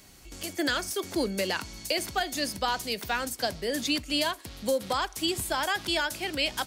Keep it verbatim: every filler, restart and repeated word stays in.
कितना सुकून मिला। इस पर जिस बात ने फैंस का दिल जीत लिया वो बात थी सारा की आखिर में